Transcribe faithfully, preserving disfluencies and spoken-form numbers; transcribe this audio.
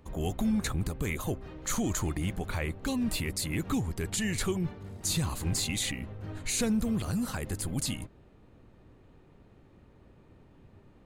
国工程的背后，处处离不开钢铁结构的支撑。恰逢其时，山东蓝海的足迹